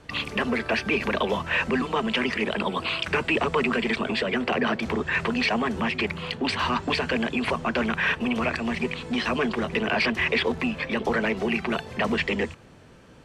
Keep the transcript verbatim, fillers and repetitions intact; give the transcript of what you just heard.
dan bertasbih kepada Allah, berlumba mencari keridaan Allah. Tapi apa juga jenis manusia yang tak ada hati perut, pergi saman masjid, usaha usahakan nak infak atau nak menyemarakkan masjid, disaman pula dengan alasan S O P yang orang lain boleh pula double standard.